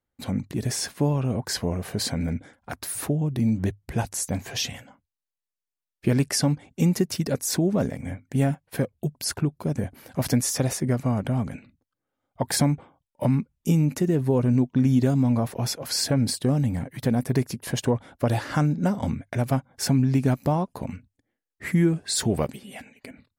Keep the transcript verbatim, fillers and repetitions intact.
sånn blir det svårare och svårare för sömnen att få din plats den förtjänar. Vi har liksom inte tid att sova längre. Vi är för uppslukade av den stressiga vardagen. Och som om inte det vore nog lider många av oss av sömnstörningar utan att riktigt förstå vad det handlar om eller vad som ligger bakom. Hur sover vi egentligen?